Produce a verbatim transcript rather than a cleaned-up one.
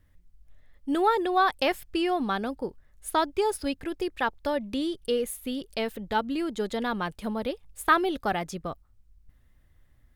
ନୂଆ ନୂଆ ଏଫ୍.ପି.ଓ. ସଦ୍ୟ ସ୍ୱୀକୃତିପ୍ରାପ୍ତ D A C F W ଯୋଜନା ମାଧ୍ୟମରେ ସାମିଲ କରାଯିବ ।